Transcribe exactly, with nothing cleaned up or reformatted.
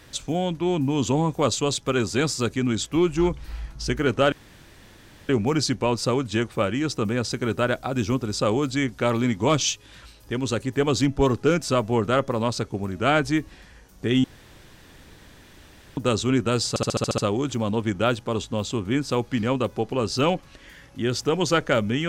Fundo nos honra com as suas presenças aqui no estúdio. Secretário Municipal de Saúde, Diego Farias, também a secretária adjunta de Saúde, Caroline Gosch. Temos aqui temas importantes a abordar para a nossa comunidade. Tem das unidades de saúde, uma novidade para os nossos ouvintes, a opinião da população. E estamos a caminho